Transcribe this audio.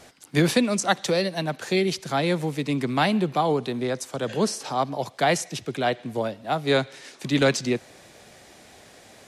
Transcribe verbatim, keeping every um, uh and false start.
Wir befinden uns aktuell in einer Predigtreihe, wo wir den Gemeindebau, den wir jetzt vor der Brust haben, auch geistlich begleiten wollen. Ja, wir, für die Leute, die jetzt